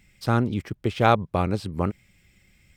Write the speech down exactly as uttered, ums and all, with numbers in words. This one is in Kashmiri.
سَن یہِ چھُ پٮ۪شاب بانَس بۄن